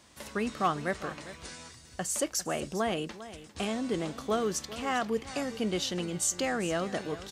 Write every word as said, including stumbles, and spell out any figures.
three-prong ripper, a six-way blade, and an enclosed cab with air conditioning and stereo that will